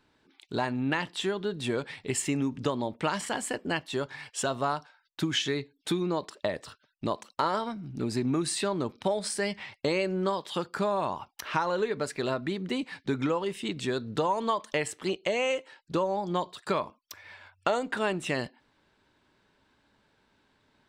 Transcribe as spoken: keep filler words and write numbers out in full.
La nature de Dieu, et si nous donnons place à cette nature, ça va toucher tout notre être, notre âme, nos émotions, nos pensées et notre corps. Hallelujah, parce que la Bible dit de glorifier Dieu dans notre esprit et dans notre corps. un Corinthiens